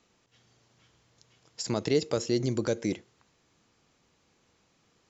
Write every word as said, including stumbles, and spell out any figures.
смотреть последний богатырь